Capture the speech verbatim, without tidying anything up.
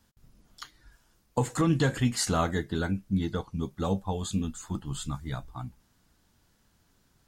Aufgrund der Kriegslage gelangten jedoch nur Blaupausen und Fotos nach Japan.